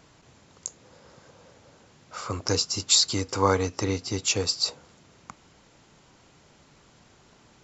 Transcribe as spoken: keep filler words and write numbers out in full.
фантастические твари третья часть